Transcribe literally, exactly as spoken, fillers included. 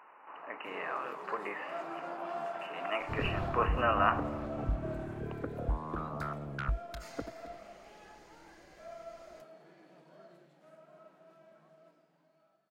Okay, I will put this. Okay, next question, personal lah.